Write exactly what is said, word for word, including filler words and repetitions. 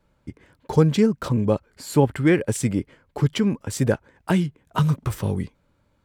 ꯈꯣꯟꯖꯦꯜ ꯈꯪꯕ ꯁꯣꯐꯠꯋꯦꯌꯔ ꯑꯁꯤꯒꯤ ꯈꯨꯆꯨꯝ ꯑꯁꯤꯗ ꯑꯩ ꯑꯉꯛꯄ ꯐꯥꯎꯏ ꯫